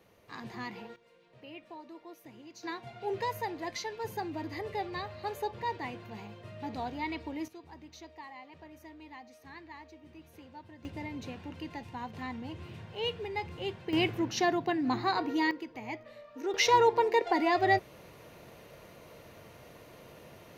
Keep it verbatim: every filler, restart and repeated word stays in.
आधार है। पेड़ पौधों को सहेजना, उनका संरक्षण व संवर्धन करना हम सबका दायित्व है। भदौरिया ने पुलिस उप अधीक्षक कार्यालय परिसर में राजस्थान राज्य विधिक सेवा प्राधिकरण जयपुर के तत्वावधान में एक मिनट एक पेड़ वृक्षारोपण महाअभियान के तहत वृक्षारोपण कर पर्यावरण